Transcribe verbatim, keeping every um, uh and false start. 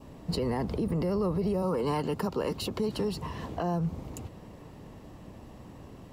And I even did a little video and added a couple of extra pictures. Um,